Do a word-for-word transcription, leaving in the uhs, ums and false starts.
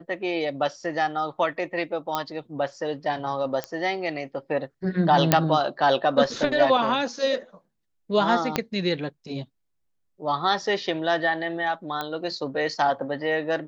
था कि बस से जाना होगा, फोर्टी थ्री पे पहुंच के बस से जाना होगा, बस से जाएंगे, नहीं तो फिर हम्म कालका हम्म हम्म। प- कालका तो बस तक फिर जाके। वहां से वहां से हाँ, कितनी देर लगती है? वहां से शिमला जाने में आप मान लो कि सुबह सात बजे अगर